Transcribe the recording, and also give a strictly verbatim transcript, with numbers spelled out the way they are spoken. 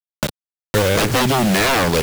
If they do now, like